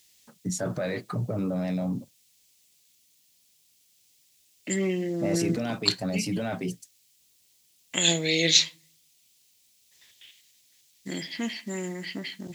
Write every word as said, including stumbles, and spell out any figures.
Desaparezco cuando me nombro. Mm. Necesito una pista, necesito una pista. A ver.